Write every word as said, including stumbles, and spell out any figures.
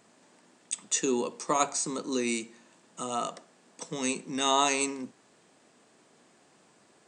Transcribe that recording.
to approximately uh, zero point nine